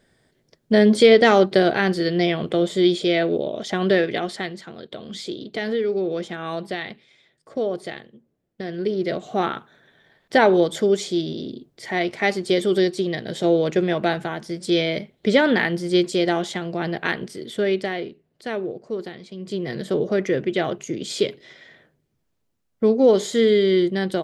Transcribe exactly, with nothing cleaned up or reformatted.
能接到的案子的内容都是一些我相对比较擅长的东西，但是如果我想要再扩展能力的话，在我初期才开始接触这个技能的时候，我就没有办法直接比较难直接接到相关的案子，所以在在我扩展新技能的时候，我会觉得比较局限。如果是那种